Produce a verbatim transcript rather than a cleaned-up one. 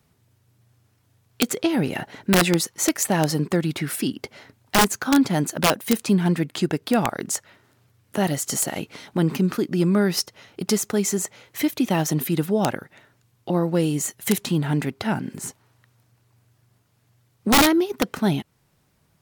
Its area measures six thousand thirty-two feet, and its contents about fifteen hundred cubic yards. That is to say, when completely immersed, it displaces fifty thousand feet of water, or weighs fifteen hundred tons. When I made the plan,